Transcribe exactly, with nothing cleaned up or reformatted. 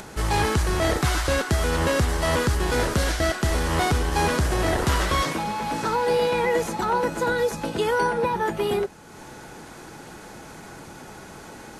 All the years, all the times you have never been.